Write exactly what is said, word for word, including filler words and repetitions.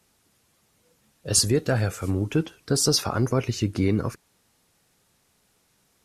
Es wird daher vermutet, dass das verantwortliche Gen auf